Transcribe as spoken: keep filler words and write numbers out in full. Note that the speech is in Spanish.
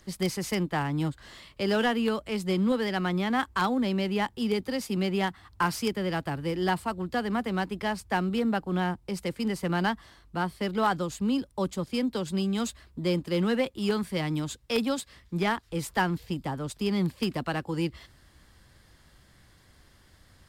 de sesenta años. El horario es de nueve de la mañana a una y media y de tres y media a siete de la tarde. La Facultad de Matemáticas también vacuna este fin de semana. Va a hacerlo a dos mil ochocientos niños de entre nueve y once años. Ellos ya están citados, tienen cita para acudir.